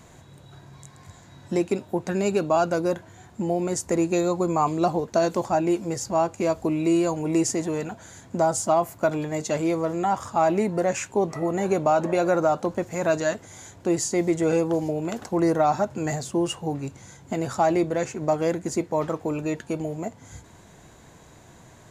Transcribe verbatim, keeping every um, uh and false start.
लेकिन उठने के बाद अगर मुंह में इस तरीके का कोई मामला होता है तो खाली मिसवाक या कुल्ली या उंगली से जो है ना दांत साफ़ कर लेने चाहिए, वरना खाली ब्रश को धोने के बाद भी अगर दांतों पे फेरा जाए तो इससे भी जो है वो मुंह में थोड़ी राहत महसूस होगी। यानी खाली ब्रश बग़ैर किसी पाउडर कोलगेट के मुंह में